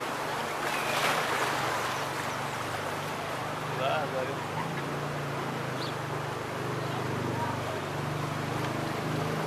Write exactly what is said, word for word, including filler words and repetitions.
لا لا